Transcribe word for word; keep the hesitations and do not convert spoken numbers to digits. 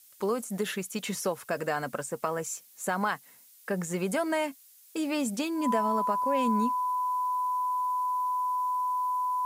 вплоть до шести часов, когда она просыпалась сама, как заведенная, и весь день не давала покоя ни